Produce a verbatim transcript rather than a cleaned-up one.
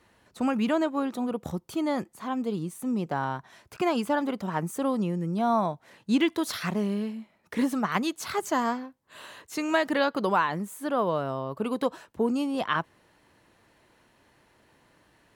정말 미련해 보일 정도로 버티는 사람들이 있습니다. 특히나 이 사람들이 더 안쓰러운 이유는요. 일을 또 잘해. 그래서 많이 찾아. 정말 그래갖고 너무 안쓰러워요. 그리고 또 본인이 앞